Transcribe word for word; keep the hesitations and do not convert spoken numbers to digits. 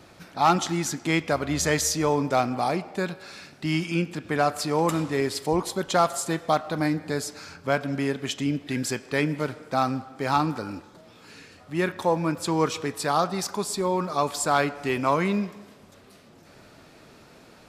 Anschließend geht aber die Session dann weiter. Die Interpellationen des Volkswirtschaftsdepartements werden wir bestimmt im September dann behandeln. Wir kommen zur Spezialdiskussion auf Seite neun.